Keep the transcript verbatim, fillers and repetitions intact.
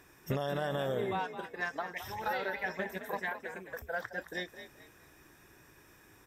नाही नाही नाही बहात्तर त्र्याहत्तर